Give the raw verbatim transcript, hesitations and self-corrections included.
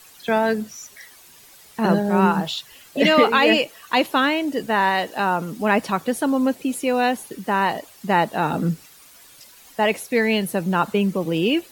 drugs. Oh, um, gosh. You know, yeah. I I find that um, when I talk to someone with P C O S, that that um, that experience of not being believed